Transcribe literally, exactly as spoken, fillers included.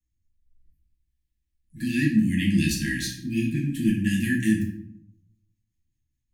Good morning, listeners. Welcome to another episode.